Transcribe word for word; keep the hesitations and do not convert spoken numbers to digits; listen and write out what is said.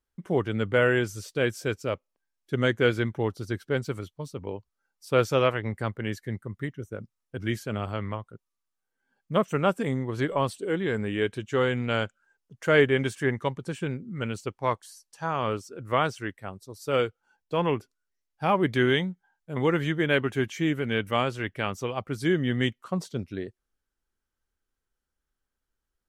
import and the barriers the state sets up to make those imports as expensive as possible so South African companies can compete with them, at least in our home market. Not for nothing was he asked earlier in the year to join uh, the Trade, Industry and Competition Minister Parks Towers Advisory Council. So, Donald, how are we doing and what have you been able to achieve in the Advisory Council? I presume you meet constantly.